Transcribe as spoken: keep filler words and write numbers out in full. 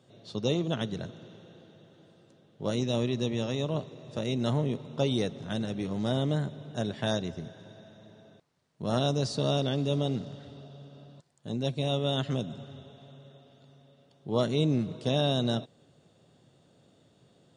صدي بن عجلان. وإذا أريد بغيره فإنه يقيد عن أبي أمامة الحارثي. وهذا السؤال عند من؟ عندك يا أبا أحمد. وإن كان